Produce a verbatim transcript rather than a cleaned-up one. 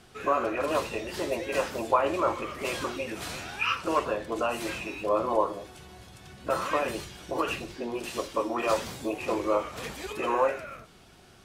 Ладно, вернемся. Действительно интересные бои. Нам предстоит увидеть что-то выдающееся, возможно. Так, парень очень цинично прогулялся с мячом за спиной.